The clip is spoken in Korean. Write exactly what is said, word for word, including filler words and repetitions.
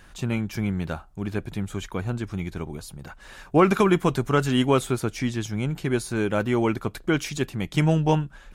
진행 중입니다. 우리 대표팀 소식과 현지 분위기 들어보겠습니다. 월드컵 리포트 브라질 이과수에서 취재 중인 케이비에스 라디오 월드컵 특별 취재팀의 김홍범